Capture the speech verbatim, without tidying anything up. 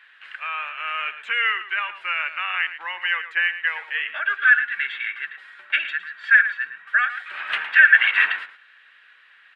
Uh, uh, two Delta nine Romeo Tango eight. Autopilot initiated. Agent Samson Brock terminated.